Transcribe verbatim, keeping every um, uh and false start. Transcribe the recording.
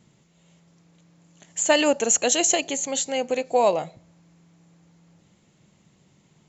салют расскажи всякие смешные приколы